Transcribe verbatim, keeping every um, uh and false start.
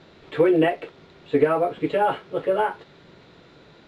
twin neck cigar box guitar. Look at that.